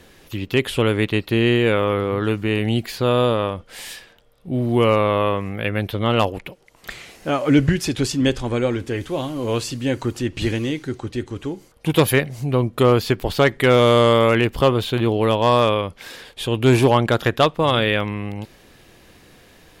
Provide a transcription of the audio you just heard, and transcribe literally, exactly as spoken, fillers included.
activités, que ce soit le V T T, euh, le B M X euh, ou euh, et maintenant la route. Alors, le but, c'est aussi de mettre en valeur le territoire, hein, aussi bien côté Pyrénées que côté Coteaux. Tout à fait. Donc, euh, c'est pour ça que euh, l'épreuve se déroulera euh, sur deux jours en quatre étapes. Et, euh,